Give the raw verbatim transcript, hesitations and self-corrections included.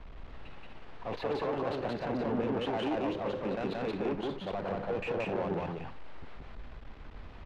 El seu cos descansa en el meu rosari dels pesants caiguts de la carcaixa de Bolonya.